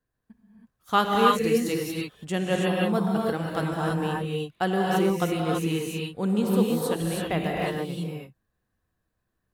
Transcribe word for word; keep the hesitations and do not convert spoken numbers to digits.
Khakrez district general محمد اکرم قندھار میں الوغزے قبیلے سے انیس سو انسٹھ میں پیدا کی گئی ہے۔